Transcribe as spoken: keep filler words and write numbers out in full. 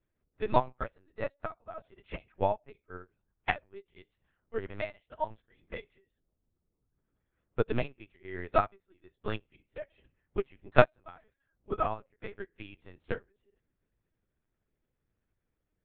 Then long pressing the desktop allows you to change wallpapers, add widgets, or even manage the home screen pages. But the main feature here is obviously this Blink feed section, which you can customize with all of your favorite feeds and services.